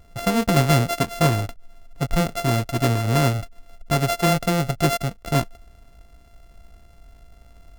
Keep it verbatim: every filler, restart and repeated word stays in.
The following events that followed are punctuated in my mind by the starting of a distant clock.